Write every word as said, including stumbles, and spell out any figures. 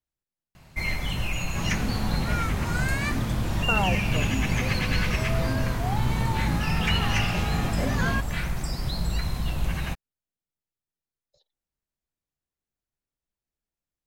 Ah, ecco.